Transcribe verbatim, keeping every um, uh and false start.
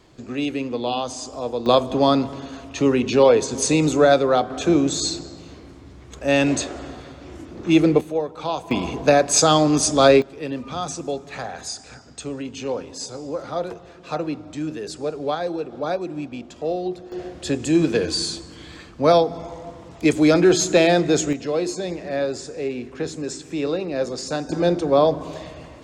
Grieving the loss of a loved one, to rejoice. It seems rather obtuse, and even before coffee, that sounds like an impossible task, to rejoice. How do, how do we do this? What, why would, why would we be told to do this? Well, if we understand this rejoicing as a Christmas feeling, as a sentiment, well,